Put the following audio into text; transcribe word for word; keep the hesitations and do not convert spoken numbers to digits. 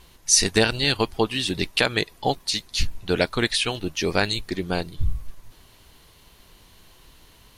Ces derniers reproduisent des camées antiques de la collection de Giovanni Grimani.